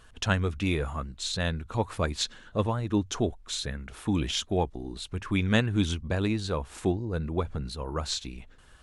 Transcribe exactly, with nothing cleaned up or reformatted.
a time of deer hunts and cockfights, of idle talks and foolish squabbles between men whose bellies are full and weapons are rusty.